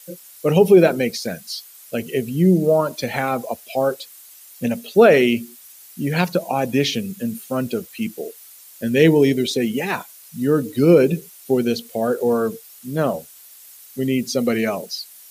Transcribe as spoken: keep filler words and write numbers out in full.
But hopefully that makes sense. Like if you want to have a part in a play, you have to audition in front of people. And they will either say, yeah, you're good for this part, or no, we need somebody else.